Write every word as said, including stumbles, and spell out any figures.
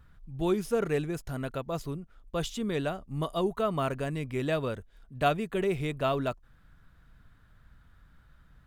Boisar railway स्थानकापासून पश्चिमेला मऔका मार्गाने गेल्यावर डावीकडे हे गाव लागते.